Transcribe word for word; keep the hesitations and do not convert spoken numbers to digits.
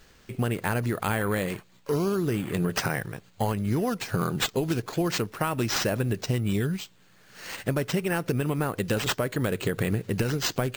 Take money out of your I R A early in retirement on your terms over the course of probably seven to ten years. And by taking out the minimum amount, it doesn't spike your Medicare payment. It doesn't spike